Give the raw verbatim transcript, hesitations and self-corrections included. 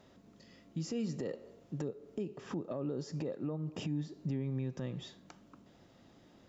He says that the eight food outlets get long queues during mealtimes